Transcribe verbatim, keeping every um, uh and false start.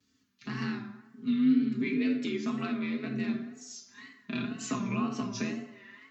อ่าอืมวิ่งเร็วจีสองร้อยเมตรแบบเนี้ยเอ่อสองรอบสองเซต